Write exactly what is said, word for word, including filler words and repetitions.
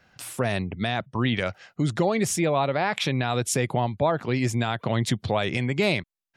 friend, Matt Breida, who's going to see a lot of action now that Saquon Barkley is not going to play in the game.